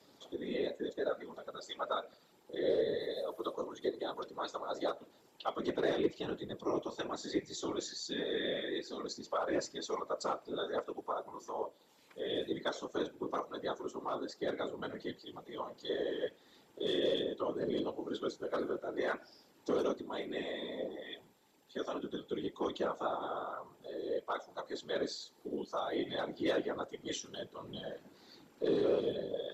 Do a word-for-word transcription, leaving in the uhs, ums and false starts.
Σκηνή θεραπεία τα καταστήματα, ε, όπου το κόσμο βγαίνει για να προετοιμάσει τα μαγαζιά του. Από εκεί πέρα η αλήθεια είναι ότι είναι πρώτο θέμα συζήτηση σε όλες τις, σε όλες τις παρέες και σε όλα τα chat. Δηλαδή αυτό που παρακολουθώ, ε, ειδικά στο Facebook, που υπάρχουν διάφορες ομάδες και εργαζομένων και επιχειρηματιών και ε, των Ελλήνων που βρίσκονται στην Μεγάλη Βρετανία. Το ερώτημα είναι ποιο θα είναι το τελετουργικό και αν θα ε, υπάρχουν κάποιες μέρες που θα είναι αργία για να τιμήσουν τον, ε,